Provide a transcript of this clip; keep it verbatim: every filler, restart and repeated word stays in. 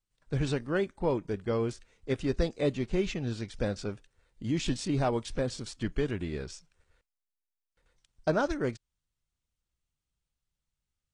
There's a great quote that goes, if you think education is expensive, you should see how expensive stupidity is. Another example